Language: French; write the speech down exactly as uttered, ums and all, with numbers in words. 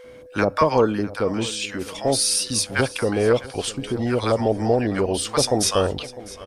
La parole est à Monsieur Francis Vercamer pour soutenir l'amendement numéro soixante-cinq.